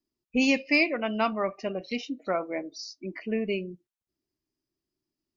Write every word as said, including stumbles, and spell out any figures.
He appeared on a number of television programs, including